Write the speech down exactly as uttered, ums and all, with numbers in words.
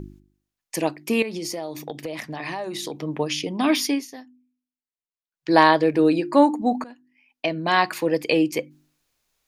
Trakteer jezelf op weg naar huis op een bosje narcissen. Blader door je kookboeken en maak voor het eten